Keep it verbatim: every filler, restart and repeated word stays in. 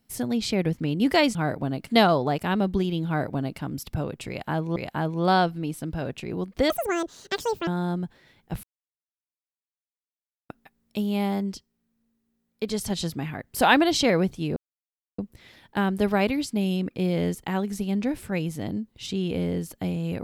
recently shared with me, and you guys heart when it no like I'm a bleeding heart when it comes to poetry. I lo- I love me some poetry. Well, this, this is one actually from um a fr- and it just touches my heart. So I'm going to share with you. Um, the writer's name is Alexandra Frazen. She is a